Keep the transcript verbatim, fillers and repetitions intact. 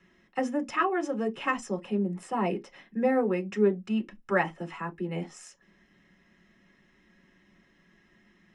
As the towers of the castle came in sight, Merriwig drew a deep breath of happiness.